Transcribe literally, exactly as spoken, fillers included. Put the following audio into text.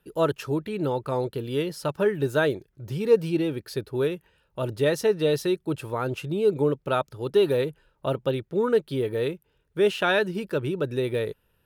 और छोटी नौकाओं के लिए सफल डिज़ाइन धीरे धीरे विकसित हुए, और जैसे जैसे कुछ वांछनीय गुण प्राप्त होते गए, और परिपूर्ण किए गए, वे शायद ही कभी बदले गए.